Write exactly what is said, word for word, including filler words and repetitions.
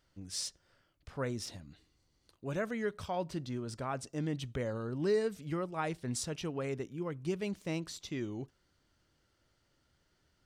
praise him. Whatever you're called to do as God's image bearer, live your life in such a way that you are giving thanks to